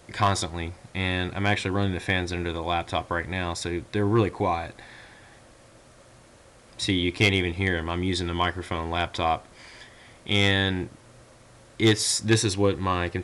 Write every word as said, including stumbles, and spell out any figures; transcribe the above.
constantly, and I'm actually running the fans under the laptop right now, so they're really quiet. See, you can't even hear them. I'm using the microphone laptop, and it's this is what my